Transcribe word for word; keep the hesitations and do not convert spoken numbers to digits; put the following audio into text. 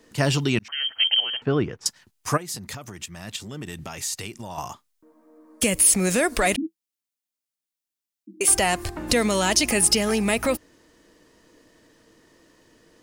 Casualty affiliates. Price and coverage match limited by state law. Get smoother, brighter step. Dermalogica's daily micro